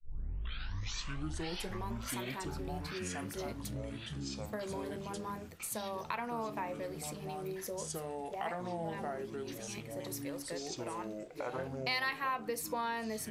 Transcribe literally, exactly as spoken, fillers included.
a month, sometimes me to use it for more than one month. So I don't know if I really see any results. So I don't know if I really see it because it just feels good to put on. And I have this one, this